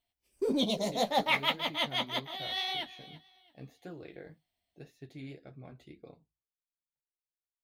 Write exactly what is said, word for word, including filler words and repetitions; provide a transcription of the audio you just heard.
It later became Millsap Station, and still later, the city of Monteagle.